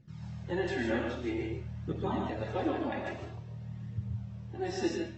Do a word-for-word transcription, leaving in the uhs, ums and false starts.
And it turned out to be the blank and the photo blank. And I said,